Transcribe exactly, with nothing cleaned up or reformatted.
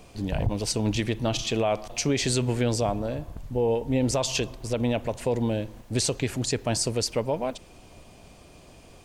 dnia. Ja mam za sobą dziewiętnaście lat. Czuję się zobowiązany, bo miałem zaszczyt z ramienia Platformy wysokie funkcje państwowe sprawować.